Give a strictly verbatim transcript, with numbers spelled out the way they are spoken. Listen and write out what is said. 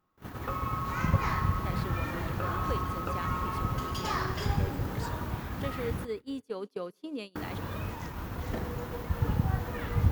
但是我们仍会增加退休年龄。这是自一九九七年以来。